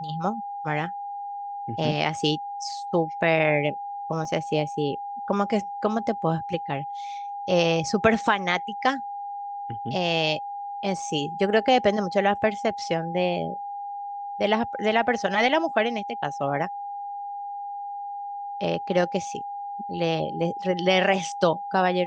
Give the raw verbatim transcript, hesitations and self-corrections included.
mismo, ¿verdad? Ujú. Eh, así súper, ¿cómo se hacía así? ¿Cómo que, cómo te puedo explicar? Eh, súper fanática. Ujú. eh, en sí, yo creo que depende mucho de la percepción de, de la, de la persona, de la mujer en este caso, ¿verdad? Eh, creo que sí, le, le, le restó, caballero.